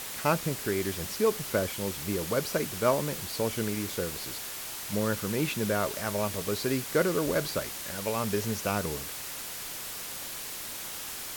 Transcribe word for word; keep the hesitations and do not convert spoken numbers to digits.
content creators, and field professionals via website development and social media services. For more information about Avalon Publicity, go to their website, avalon business dot org.